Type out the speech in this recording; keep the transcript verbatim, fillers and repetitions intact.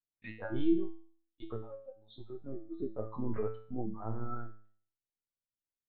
cristalino y pues nosotros me gusta estar como un rato como más